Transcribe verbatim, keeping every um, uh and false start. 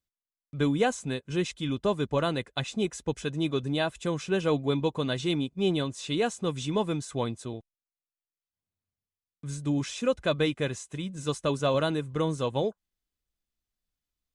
Był jasny, rześki lutowy poranek, a śnieg z poprzedniego dnia wciąż leżał głęboko na ziemi, mieniąc się jasno w zimowym słońcu. Wzdłuż środka Baker Street został zaorany w brązową,